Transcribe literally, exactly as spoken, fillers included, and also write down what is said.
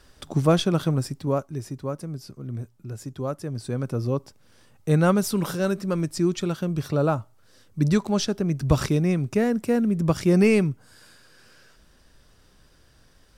תגובה שלכם לסיטואציה, לסיטואציה, לסיטואציה המסוימת הזאת, אינה מסונכרנת עם המציאות שלכם בכללה. בדיוק כמו שאתם מתבחיינים. כן, כן, מתבחיינים.